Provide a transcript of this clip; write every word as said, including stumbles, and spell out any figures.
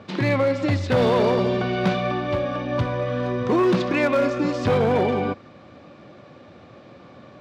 Превознесен, путь превознесен.